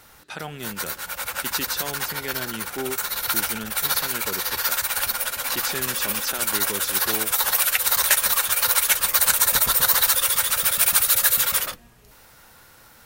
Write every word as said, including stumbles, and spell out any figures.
팔억 년 전 빛이 처음 생겨난 이후 우주는 한창을 거듭했다. 빛은 점차 묽어지고